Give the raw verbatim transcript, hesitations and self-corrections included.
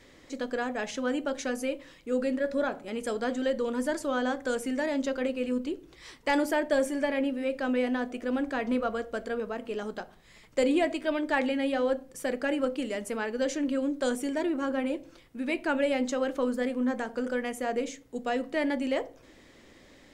तक्रार राष्ट्रवादी पक्षाचे योगेंद्र थोरात यांनी चौदा जुलै दोन हजार सोळा तहसीलदार यांच्याकडे केली होती। त्यानुसार तहसीलदार यांनी विवेक कांबळे यांना अतिक्रमण काढणेबाबत पत्रव्यवहार केला होता। तरीही अतिक्रमण काढले नाही यावत सरकारी वकील यांचे मार्गदर्शन घेऊन तहसीलदार विभागाने विवेक कांबळे यांच्यावर फौजदारी गुन्हा दाखल करण्याचे आदेश उपायुक्त यांना दिले।